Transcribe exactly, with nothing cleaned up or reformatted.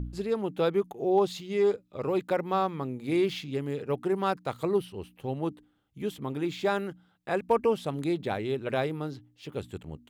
ذریعہ مُطٲبِق اوس یہِ رویکرما منگیش ییٚمہِ رویکرما تخلُص اوس تھوٚومُت، یُس منگلیشاہن الپاٹو سمگے جایہِ لڑایہِ منٛز شکست دِیُتمُت۔